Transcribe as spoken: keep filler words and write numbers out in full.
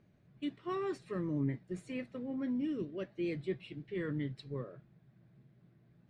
He paused for a moment to see if the woman knew what the Egyptian pyramids were.